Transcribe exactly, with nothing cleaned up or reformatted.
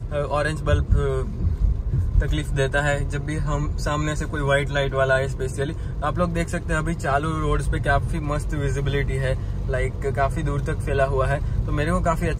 Orange bulb तकलीफ देता है जब भी हम सामने से कोई व्हाइट लाइट वाला है स्पेशली। आप लोग देख सकते हैं अभी चालू रोड्स पे काफी मस्त विजिबिलिटी है, लाइक काफी दूर तक फैला हुआ है, तो मेरे को काफी